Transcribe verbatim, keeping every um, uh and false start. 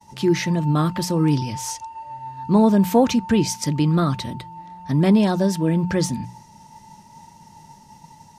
execution of Marcus Aurelius. More than forty priests had been martyred, and many others were in prison.